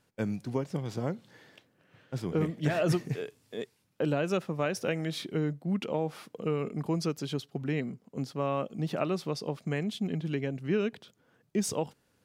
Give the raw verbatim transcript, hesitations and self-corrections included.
Ähm, du wolltest noch was sagen? Achso, nee. ähm, ja, also äh, Eliza verweist eigentlich äh, gut auf äh, ein grundsätzliches Problem. Und zwar nicht alles, was auf Menschen intelligent wirkt, ist auch